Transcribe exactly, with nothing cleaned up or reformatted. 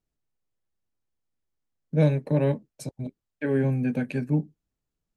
普段からその絵を読んでたけど、